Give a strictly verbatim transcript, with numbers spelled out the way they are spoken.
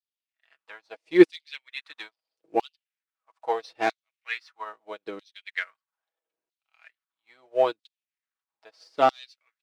There's a few things that we need to do. One, of course, have a place where window is going to go. Uh, you want the size of